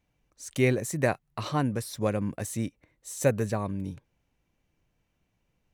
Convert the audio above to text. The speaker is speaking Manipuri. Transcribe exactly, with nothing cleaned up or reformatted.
ꯁ꯭ꯀꯦꯜ ꯑꯁꯤꯗ ꯑꯍꯥꯟꯕ ꯁ꯭ꯋꯥꯔꯝ ꯑꯁꯤ ꯁꯗꯖꯥꯝꯅꯤ꯫